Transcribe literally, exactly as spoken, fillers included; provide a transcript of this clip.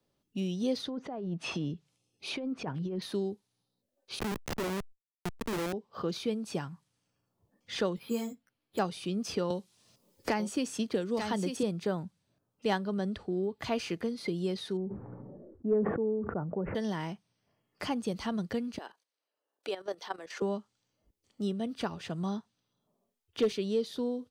与耶稣在一起，宣讲耶稣，寻求交流和宣讲。首先要寻求，感谢洗者若翰的见证，两个门徒开始跟随耶稣。耶稣转过身来，看见他们跟着，便问他们说：“你们找什么？”这是耶稣